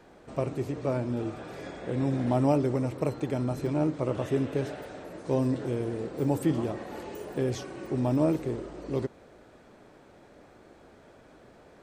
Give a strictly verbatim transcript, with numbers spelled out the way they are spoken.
Participa en, el, en un manual de buenas prácticas nacional para pacientes con eh, hemofilia. Es un manual que lo que